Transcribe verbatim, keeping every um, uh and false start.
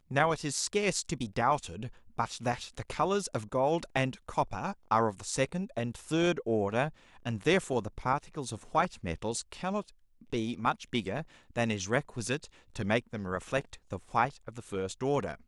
Now it is scarce to be doubted but that the colours of gold and copper are of the second and third order, and therefore the particles of white metals cannot be much bigger than is requisite to make them reflect the white of the first order.